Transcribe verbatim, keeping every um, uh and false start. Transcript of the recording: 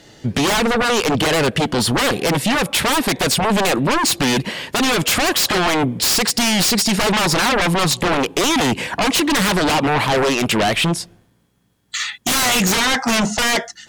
be out of the way and get out of people's way. And if you have traffic that's moving at wind speed, then you have trucks going sixty, sixty-five miles an hour, everyone else going eighty. Aren't you going to have a lot more highway interactions? Yeah, exactly. In fact,